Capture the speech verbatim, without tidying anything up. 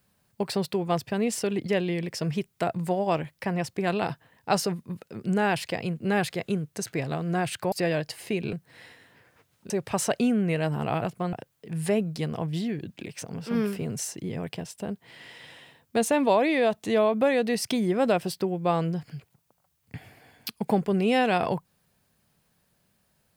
Och som storbandspianist så gäller ju liksom hitta var kan jag spela. Alltså när ska jag, in, när ska jag inte spela och när ska jag göra ett film. Så jag passar in i den här att man väggen av ljud liksom, som mm. finns i orkestern. Men sen var det ju att jag började skriva där för storband och komponera och